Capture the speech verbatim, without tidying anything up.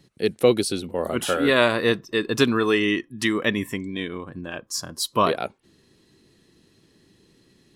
It focuses more on Which, her. Yeah, it, it it didn't really do anything new in that sense, but yeah.